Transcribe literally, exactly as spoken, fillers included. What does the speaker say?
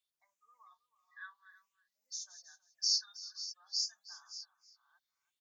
and grew up in Alma, Minnesota, the son of Russ and Bob.